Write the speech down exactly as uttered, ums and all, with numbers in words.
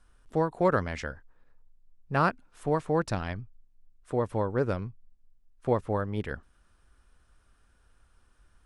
four quarter measure, not four four time, four four rhythm, four four meter.